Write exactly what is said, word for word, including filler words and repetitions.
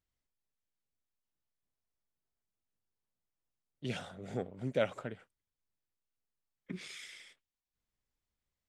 いや、もう見たらわかるよ。